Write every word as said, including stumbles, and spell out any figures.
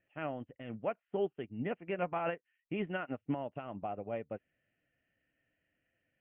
towns. And what's so significant about it, he's not in a small town, by the way, but